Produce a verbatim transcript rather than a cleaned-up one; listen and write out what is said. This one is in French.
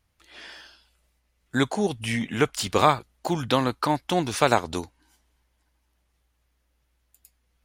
Le cours du Le Petit Bras coule dans le canton de Falardeau.